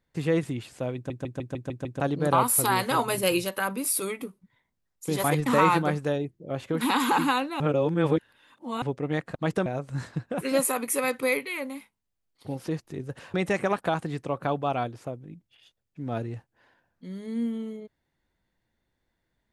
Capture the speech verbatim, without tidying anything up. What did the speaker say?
se já existe, sabe? Então, então, então, então, então tá liberado Nossa, é, fazer, não, fazer mas aí isso. já tá absurdo. Você já Mais fez dez e mais errado. dez. Eu acho que eu Não. choro, meu, eu vou, vou pra minha casa. Mas também casa. Você já sabe que você vai perder, né? Com certeza. Também tem aquela carta de trocar o baralho, sabe? Ixi, Maria. Hum.